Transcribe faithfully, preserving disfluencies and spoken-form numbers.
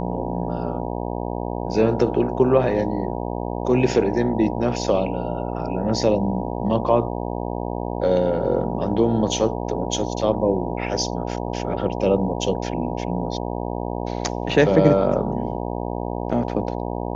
هم زي ما انت بتقول كل واحد يعني كل فرقتين بيتنافسوا على على مثلا مقعد. آه، عندهم ماتشات ماتشات صعبة وحاسمة في, في آخر ثلاث ماتشات في ال- في الموسم. ف شايف فكرة. اه اتفضل.